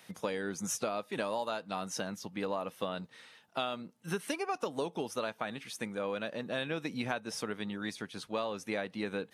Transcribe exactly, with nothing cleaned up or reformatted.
players and stuff. You know, all that nonsense will be a lot of fun. Um, the thing about the locals that I find interesting, though, and I, and I know that you had this sort of in your research as well, is the idea that